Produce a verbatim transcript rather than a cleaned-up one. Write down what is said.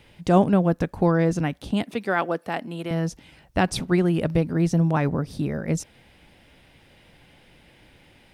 don't know what the core is and I can't figure out what that need is, that's really a big reason why we're here. Is